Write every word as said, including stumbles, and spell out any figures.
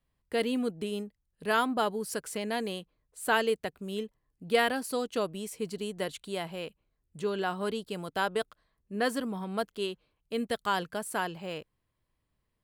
کریم الدین رام بابو سکسینہ نے سال تکمیل گیارہ سو چوبیس ہجری درج کیا ہے جو لاہوری کے مطابق نذر محمد کے انتقال کا سال ہے۔